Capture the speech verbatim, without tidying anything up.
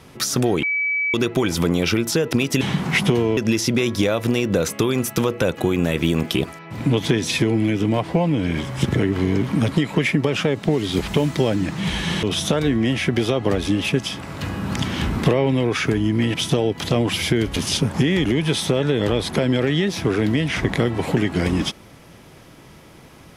В свой годы пользования жильцы отметили, что для себя явные достоинства такой новинки. Вот эти умные домофоны, как бы, от них очень большая польза в том плане, что стали меньше безобразничать. Правонарушений меньше стало, потому что все это. И люди стали, раз камеры есть, уже меньше как бы хулиганить.